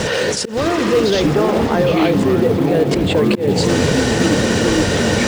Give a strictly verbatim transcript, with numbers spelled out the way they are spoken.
So one of the things I don't, I, I think that we gotta teach our kids